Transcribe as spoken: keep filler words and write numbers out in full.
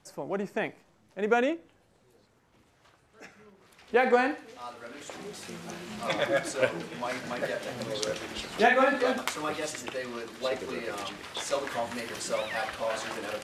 What do you think? Anybody? Yeah, Glenn? Uh, the revenue streams. Uh, so my, my guess, yeah, go ahead. Yeah. So my guess is that they would likely um, sell the coffee maker themselves at cost or even at a